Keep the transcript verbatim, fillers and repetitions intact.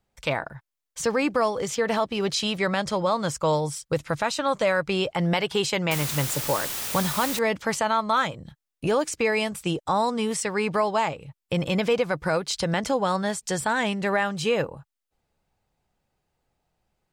care. Cerebral is here to help you achieve your mental wellness goals with professional therapy and medication management support. one hundred percent online. You'll experience the all-new Cerebral Way, an innovative approach to mental wellness designed around you.